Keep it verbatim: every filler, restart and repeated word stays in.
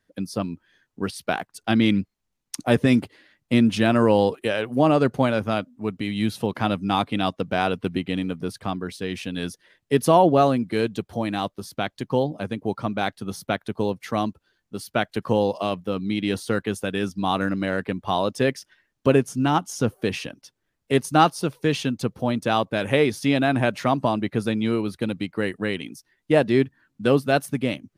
in some respect. I mean, I think in general, yeah, one other point I thought would be useful, kind of knocking out the bad at the beginning of this conversation, is it's all well and good to point out the spectacle. I think we'll come back to the spectacle of Trump, the spectacle of the media circus that is modern American politics, but it's not sufficient. It's not sufficient to point out that, hey, C N N had Trump on because they knew it was going to be great ratings. Yeah, dude, those that's the game.